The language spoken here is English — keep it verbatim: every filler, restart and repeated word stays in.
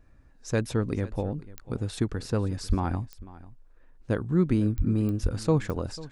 said Sir Leopold with a supercilious smile, that Ruby means a socialist.